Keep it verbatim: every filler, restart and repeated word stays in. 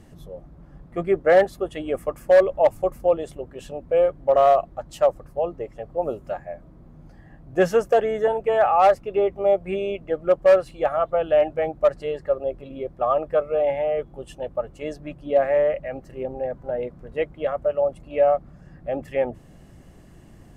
सो so, क्योंकि brands को चाहिए फुटफॉल और फुटफॉल इस लोकेशन पे बड़ा अच्छा फुटफॉल देखने को मिलता है। दिस इज़ द रीज़न कि आज की डेट में भी डेवलपर्स यहाँ पर लैंड बैंक परचेज़ करने के लिए प्लान कर रहे हैं। कुछ ने परचेज़ भी किया है। एम थ्री एम ने अपना एक प्रोजेक्ट यहाँ पर लॉन्च किया, एम थ्री एम